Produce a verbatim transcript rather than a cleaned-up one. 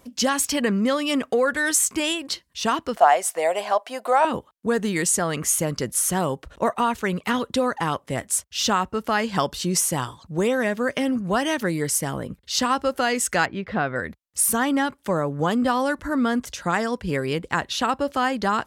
Just hit a million orders stage? Shopify's there to help you grow. Whether you're selling scented soap or offering outdoor outfits, Shopify helps you sell. Wherever and whatever you're selling, Shopify's got you covered. Sign up for a one dollar per month trial period at shopify dot